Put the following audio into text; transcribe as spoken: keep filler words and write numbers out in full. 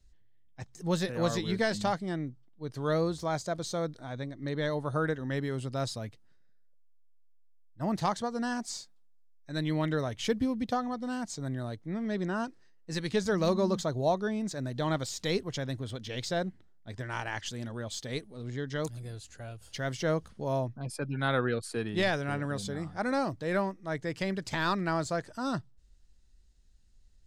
Was it was it you guys me. talking on with Rose last episode? I think maybe I overheard it, or maybe it was with us. Like, no one talks about the Nats, and then you wonder, like, should people be talking about the Nats? And then you're like, mm, maybe not. Is it because their logo looks like Walgreens and they don't have a state, which I think was what Jake said? Like, they're not actually in a real state. What was your joke? I think it was Trev. Trev's joke? Well, I said they're not a real city. Yeah, they're not they're in a real city. Not. I don't know. They don't, like, they came to town, and I was like, uh.